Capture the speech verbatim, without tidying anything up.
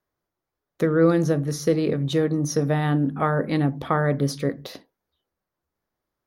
The ruins of the city of Jodin Sivan are in a Para district.